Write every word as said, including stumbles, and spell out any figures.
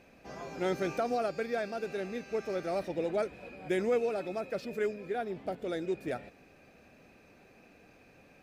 Nos enfrentamos a la pérdida de más de tres mil puestos de trabajo, con lo cual, de nuevo, la comarca sufre un gran impacto en la industria.